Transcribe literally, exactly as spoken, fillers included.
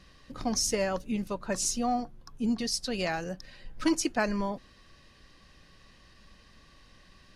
conserve une vocation industrielle, principalement